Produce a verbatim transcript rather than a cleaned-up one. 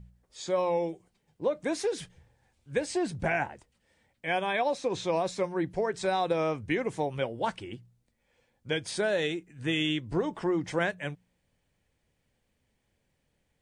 So, look, this is this is bad. And I also saw some reports out of beautiful Milwaukee that say the Brew Crew, Trent, and